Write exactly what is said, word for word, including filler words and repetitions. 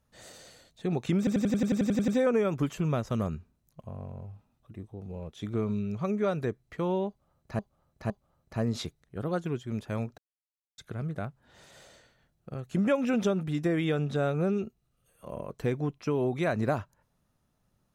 지금 뭐 김세현 의원 불출마 선언, 어, 그리고 뭐 지금 황교안 대표 단, 단, 단식 여러 가지로 지금 자영단식을 합니다. 어, 김병준 전 비대위원장은 어, 대구 쪽이 아니라